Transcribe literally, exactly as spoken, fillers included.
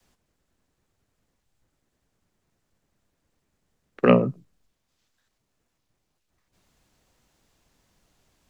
Pronto.